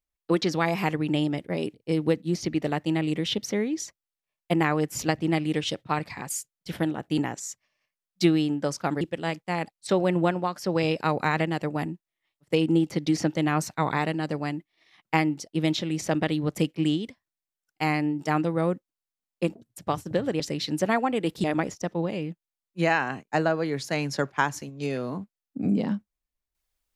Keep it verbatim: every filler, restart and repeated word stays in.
which is why I had to rename it, right? It what used to be the Latina Leadership Series, and now it's Latina Leadership Podcast, different Latinas doing those conversations. Keep it like that. So when one walks away, I'll add another one. If they need to do something else, I'll add another one. And eventually somebody will take lead. And down the road, it's a possibility of stations. And I wanted to keep, I might step away. Yeah. I love what you're saying, surpassing you. Yeah.